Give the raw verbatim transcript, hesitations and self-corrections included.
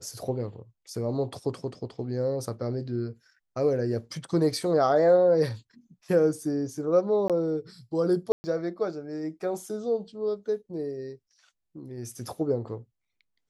c'est trop bien, quoi. C'est vraiment trop, trop, trop, trop bien. Ça permet de ah ouais, là, il y a plus de connexion, il y a rien, il y a il y a c'est c'est vraiment, heu bon, à l'époque, j'avais quoi? J'avais quinze seize ans, tu vois, peut-être, mais mais c'était trop bien, quoi.